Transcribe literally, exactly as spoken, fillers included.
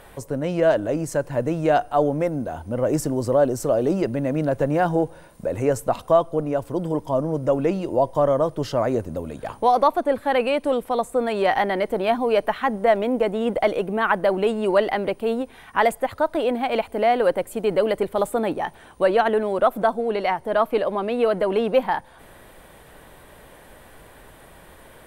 الفلسطينية ليست هدية أو منة من رئيس الوزراء الإسرائيلي بنيامين نتنياهو، بل هي استحقاق يفرضه القانون الدولي وقرارات الشرعية الدولية. وأضافت الخارجية الفلسطينية أن نتنياهو يتحدى من جديد الإجماع الدولي والأمريكي على استحقاق إنهاء الاحتلال وتجسيد الدولة الفلسطينية، ويعلن رفضه للاعتراف الأممي والدولي بها.